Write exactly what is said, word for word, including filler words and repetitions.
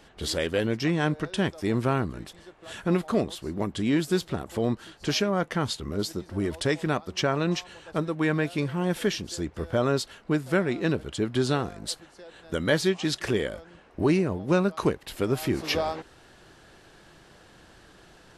to save energy and protect the environment. And of course, we want to use this platform to show our customers that we have taken up the challenge and that we are making high-efficiency propellers with very innovative designs. The message is clear. We are well equipped for the future.